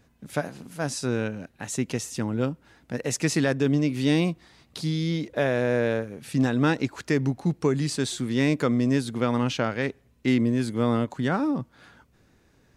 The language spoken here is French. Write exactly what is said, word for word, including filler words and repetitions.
fa- face euh, à ces questions-là? Est-ce que c'est la Dominique Vien qui, euh, finalement, écoutait beaucoup Poly se souvient comme ministre du gouvernement Charest et ministre du gouvernement Couillard?